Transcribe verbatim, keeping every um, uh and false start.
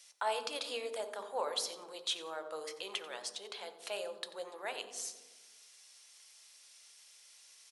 I did hear that the horse in which you are both interested had failed to win the race.